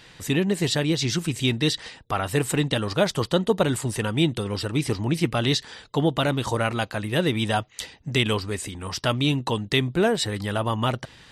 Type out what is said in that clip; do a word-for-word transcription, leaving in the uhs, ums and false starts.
necesarias y suficientes para hacer frente a los gastos, tanto para el funcionamiento de los servicios municipales como para mejorar la calidad de vida de los vecinos. También contempla, señalaba Marta